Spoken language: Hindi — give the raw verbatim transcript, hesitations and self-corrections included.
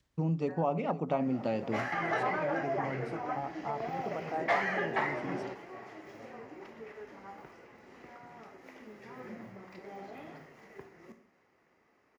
तुम देखो आगे आपको टाइम मिलता है तो। सर मैं भी देखूंगा आगे सर। आ, आपने तो बताया ही है मुझे इसमें से।